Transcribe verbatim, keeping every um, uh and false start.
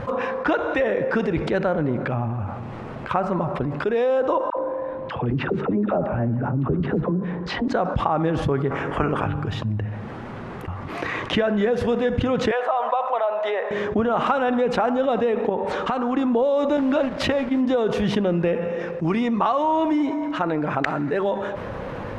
그때 그들이 깨달으니까 가슴 아프니 그래도 돌이켰으니까 다행이다. 안 돌이켰으면 진짜 파멸 속에 흘러갈 것인데, 귀한 예수 그리스도의 피로 제사함을 받고 난 뒤에 우리는 하나님의 자녀가 됐고 한 우리 모든 걸 책임져 주시는데 우리 마음이 하는 거 하나 안 되고